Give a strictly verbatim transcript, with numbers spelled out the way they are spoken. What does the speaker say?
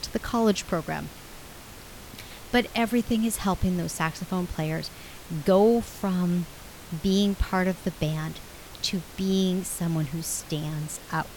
the college program. But everything is helping those saxophone players go from being part of the band to being someone who stands out.